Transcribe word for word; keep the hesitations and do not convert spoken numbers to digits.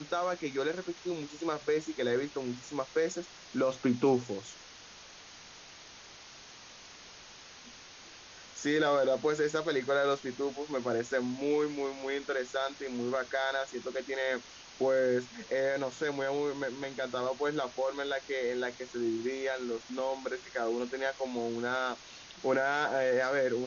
contaba que yo le he repetido muchísimas veces y que le he visto muchísimas veces, Los Pitufos. Sí, la verdad, pues esa película de Los Pitufos me parece muy, muy, muy interesante y muy bacana. Siento que tiene, pues, eh, no sé, muy, muy- me, me encantaba pues la forma en la que, en la que se dividían los nombres y cada uno tenía como una, una, eh, a ver,